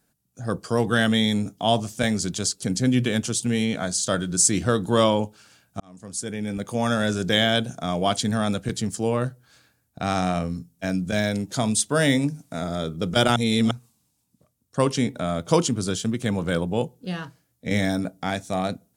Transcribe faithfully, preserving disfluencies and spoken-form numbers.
her programming, all the things that just continued to interest me. I started to see her grow um, from sitting in the corner as a dad, uh, watching her on the pitching floor. Um, and then come spring, uh, the Bet-On team coaching, uh, coaching position became available. Yeah. And I thought,